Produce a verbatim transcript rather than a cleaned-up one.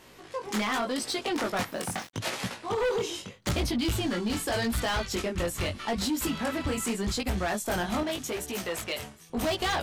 Now there's chicken for breakfast. Introducing the new Southern Style Chicken Biscuit, a juicy, perfectly seasoned chicken breast on a homemade tasting biscuit. Wake up!